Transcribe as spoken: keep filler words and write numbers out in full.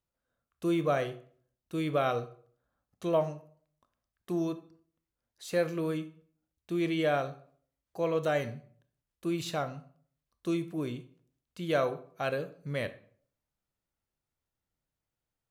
तुईबाई, तुईबाल, ट्लंक, तुत, सेरलुई, तुईरियाल, कल'डाइन, तुइशां, तुइपुई, तियाव आरो मेट।